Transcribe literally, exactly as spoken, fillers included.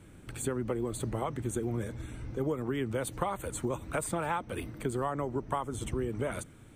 because everybody wants to borrow because they want to they want to reinvest profits. Well, that's not happening because there are no profits to reinvest.